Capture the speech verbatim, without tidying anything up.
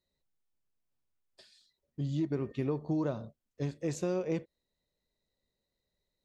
Oye, pero qué locura. Es- eso es